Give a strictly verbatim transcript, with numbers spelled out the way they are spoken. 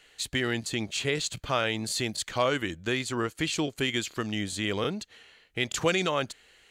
experiencing chest pain since COVID. These are official figures from New Zealand. In twenty nineteen,